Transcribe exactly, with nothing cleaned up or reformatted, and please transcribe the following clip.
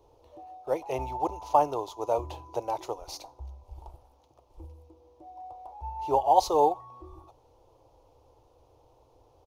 right? And you wouldn't find those without the naturalist. He will also